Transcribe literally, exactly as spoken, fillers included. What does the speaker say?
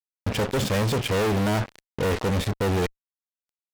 in un certo senso c'è una, eh, come si può dire,